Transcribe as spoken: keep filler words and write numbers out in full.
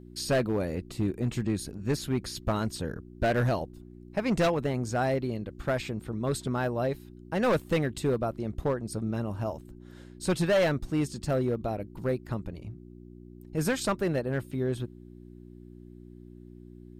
segue to introduce this week's sponsor, BetterHelp. Having dealt with anxiety and depression for most of my life, I know a thing or two about the importance of mental health. So today I'm pleased to tell you about a great company. Is there something that interferes with